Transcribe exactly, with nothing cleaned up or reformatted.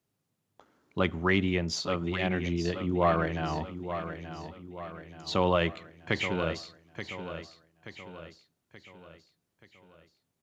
like radiance of the energy that you are right now. You are right now. You are right now. So like, picture this. Picture this. Picture this. Picture this. Picture this.